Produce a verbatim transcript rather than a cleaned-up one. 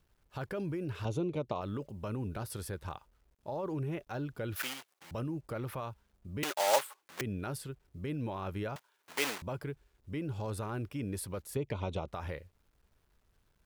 حکم بن حزن کا تعلق بنو نصر سے تھا اور انہیں الکلفی بنو کلفہ بن عوف بن نصر بن معاویہ بن بکر بن ہوزان کی نسبت سے کہا جاتا ہے۔